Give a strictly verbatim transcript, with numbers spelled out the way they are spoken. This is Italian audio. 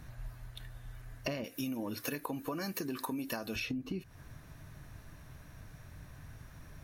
È inoltre componente del comitato scientifico